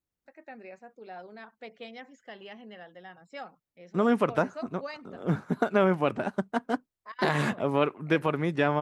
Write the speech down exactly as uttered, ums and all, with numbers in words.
que tendrías a tu lado una pequeña Fiscalía General de la Nación. Eso, No me con importa. eso No, cuenta. no me importa. Ah, bueno, Por- de por perfecto. mí llama